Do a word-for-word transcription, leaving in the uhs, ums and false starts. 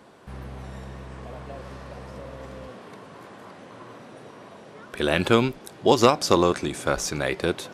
Pilentum was absolutely fascinated